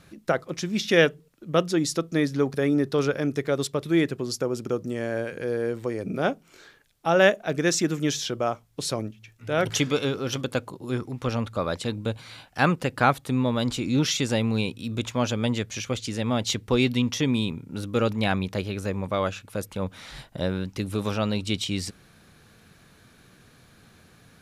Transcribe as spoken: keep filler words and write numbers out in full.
Tak, oczywiście bardzo istotne jest dla Ukrainy to, że M T K rozpatruje te pozostałe zbrodnie y, wojenne, ale agresję również trzeba osądzić. Tak? Czyli żeby tak uporządkować, jakby M T K w tym momencie już się zajmuje i być może będzie w przyszłości zajmować się pojedynczymi zbrodniami, tak jak zajmowała się kwestią e, tych wywożonych dzieci z